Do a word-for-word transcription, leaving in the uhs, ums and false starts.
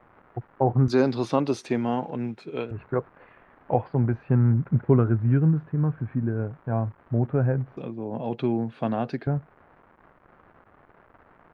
Auch 'n sehr interessantes Thema und, äh, ich glaube, auch so 'n bisschen 'n polarisierendes Thema für viele, ja, Motorheads, also Autofanatiker.